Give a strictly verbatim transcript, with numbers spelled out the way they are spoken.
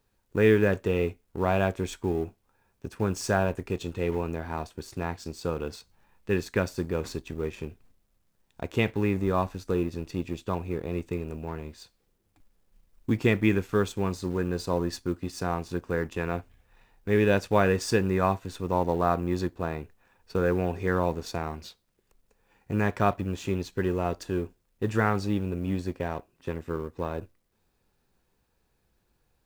Later that day, right after school, the twins sat at the kitchen table in their house with snacks and sodas. They discussed the ghost situation. I can't believe the office ladies and teachers don't hear anything in the mornings. We can't be the first ones to witness all these spooky sounds, declared Jenna. Maybe that's why they sit in the office with all the loud music playing, so they won't hear all the sounds. And that copy machine is pretty loud too. It drowns even the music out, Jennifer replied.